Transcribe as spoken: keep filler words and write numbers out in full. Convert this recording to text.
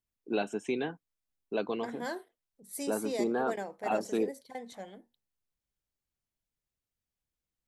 La asesina, ¿la conoces? Ajá. Sí, La sí, es, asesina bueno, pero hace, Asesino es chancho, ¿no?